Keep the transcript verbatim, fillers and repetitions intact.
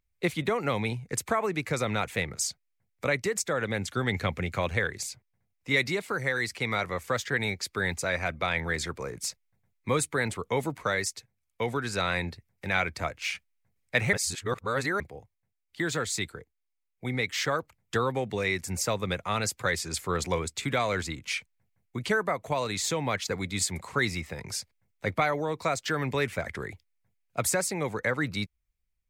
If you don't know me, it's probably because I'm not famous. But I did start a men's grooming company called Harry's. The idea for Harry's came out of a frustrating experience I had buying razor blades. Most brands were overpriced, overdesigned, and out of touch. At Harry's, here's our secret. We make sharp, durable blades and sell them at honest prices for as low as two dollars each. We care about quality so much that we do some crazy things, like buy a world-class German blade factory, obsessing over every detail.